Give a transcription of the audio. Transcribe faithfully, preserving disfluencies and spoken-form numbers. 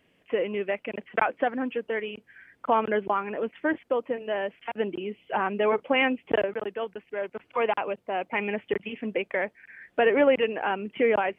to Inuvik, and it's about seven hundred thirty kilometers long, and it was first built in the seventies. Um, there were plans to really build this road before that with uh, Prime Minister Diefenbaker, but it really didn't um, materialize